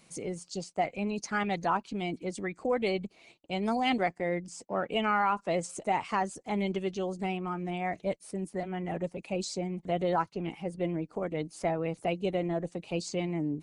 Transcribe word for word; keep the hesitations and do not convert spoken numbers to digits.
is just that anytime a document is recorded in the land records or in our office that has an individual's name on there, it sends them a notification that a document has been recorded. So if they get a notification and